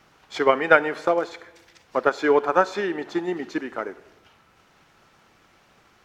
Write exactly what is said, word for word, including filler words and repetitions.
主は皆にふさわしく、私を正しい道に導かれる。